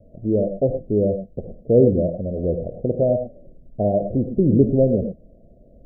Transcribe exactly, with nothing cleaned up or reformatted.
via Austria, Australia, and then a World Cup qualifier. Uh, P C Lithuania.